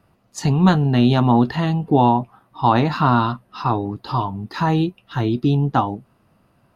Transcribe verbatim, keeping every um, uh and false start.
請問你有無聽過海下喉塘溪喺邊度